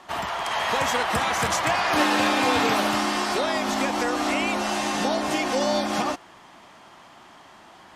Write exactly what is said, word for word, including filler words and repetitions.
Plays it across instead, and the Flames get their eighth multi-goal comeback.